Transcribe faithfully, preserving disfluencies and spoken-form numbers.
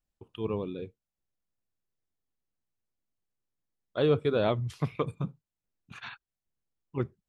دكتورة ولا ايه؟ ايوه كده يا عم.